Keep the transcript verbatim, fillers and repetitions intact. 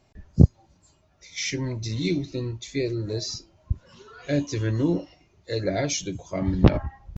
Tekcem-d yiwet n tfirelest ad tebnu lɛecc deg uxxam-nneɣ.